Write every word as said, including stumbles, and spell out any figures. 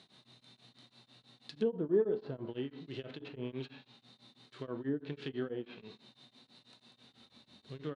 To build the rear assembly, we have to change to our rear configuration. Going to our